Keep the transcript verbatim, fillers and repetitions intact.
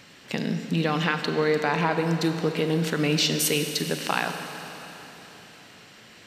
And you don't have to worry about having duplicate information saved to the file.